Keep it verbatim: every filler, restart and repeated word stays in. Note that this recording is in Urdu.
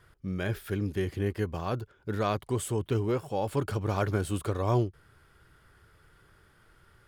میں فلم دیکھنے کے بعد رات کو سوتے ہوئے خوف اور گھبراہٹ محسوس کر رہا ہوں۔